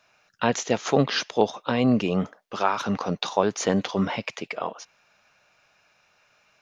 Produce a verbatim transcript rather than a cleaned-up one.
Als der Funkspruch einging, brach im Kontrollzentrum Hektik aus.